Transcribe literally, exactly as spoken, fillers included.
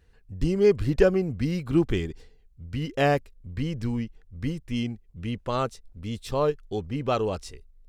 ডিমে vitamin B গ্রুপের B এক, বি দুই, বি তিন, বি পাঁচ, বি ছয় ও বি বারো আছে